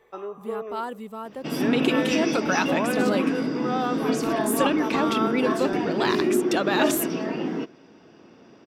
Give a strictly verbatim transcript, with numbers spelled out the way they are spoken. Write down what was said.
व्यापार विवादक making Canva graphics. I'm like, sit on your couch and read a book and relax, dumbass.